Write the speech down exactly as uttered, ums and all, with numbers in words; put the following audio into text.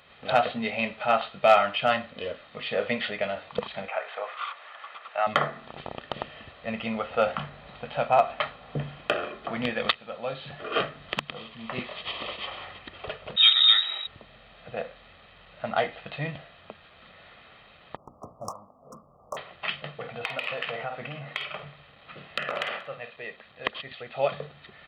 passing your hand past the bar and chain, yeah. which are eventually going to just going to cut yourself. Um, and again with the the tip up, we knew that was a bit loose, so we can get about an eighth of a turn. Um, we can just nip that back up again. It doesn't have to be excessively tight.